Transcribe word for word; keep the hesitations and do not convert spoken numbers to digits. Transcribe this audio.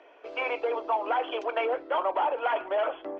They did it, they was gonna like it when they heard. Don't nobody like medicine.